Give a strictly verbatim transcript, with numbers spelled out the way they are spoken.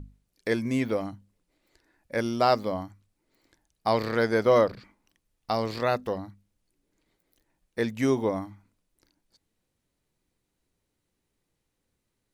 el nido, el lado, alrededor, al rato, el yugo,